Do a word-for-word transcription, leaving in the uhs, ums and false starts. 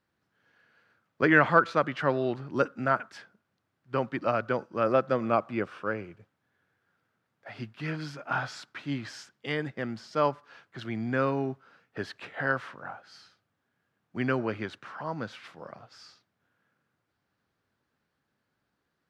Let your hearts not be troubled. Let not, don't be, uh, don't uh, let them not be afraid. He gives us peace in himself because we know his care for us. We know what he has promised for us.